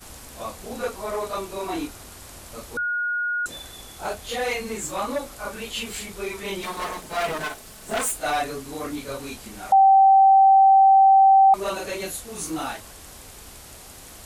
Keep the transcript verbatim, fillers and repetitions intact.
Покуда к воротам дома не... Такой... Отчаянный звонок, обличивший появление ворот барина, заставил дворника выйти на... Могла наконец узнать,